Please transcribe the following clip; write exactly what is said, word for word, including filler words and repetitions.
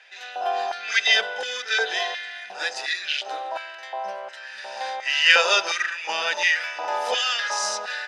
Мне подали надежду, я дурманил вас.